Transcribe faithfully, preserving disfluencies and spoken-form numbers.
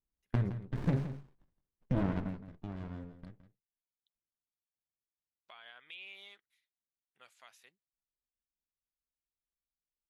Para mí no es fácil.